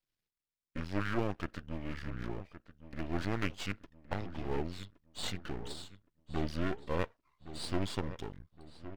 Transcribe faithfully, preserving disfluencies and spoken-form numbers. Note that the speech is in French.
Évoluant en catégorie junior, il rejoint l'équipe Hargreaves Cycles, basée à Southampton.